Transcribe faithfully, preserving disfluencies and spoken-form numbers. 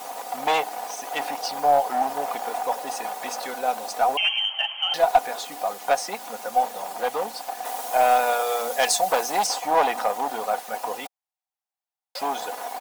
mais c'est effectivement le nom que peuvent porter ces bestioles-là dans Star Wars. Déjà aperçues par le passé, notamment dans Rebels, euh, elles sont basées sur les travaux de Ralph McQuarrie, chose